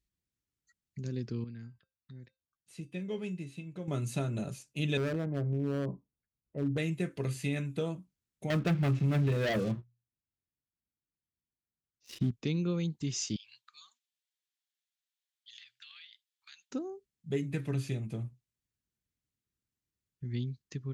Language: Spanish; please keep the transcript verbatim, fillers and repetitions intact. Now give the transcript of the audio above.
Dale tú una. A ver. Si tengo veinticinco manzanas y le doy a mi amigo el veinte por ciento, ¿cuántas manzanas le he dado? Si tengo veinticinco y le doy, ¿cuánto? Veinte por ciento. veinte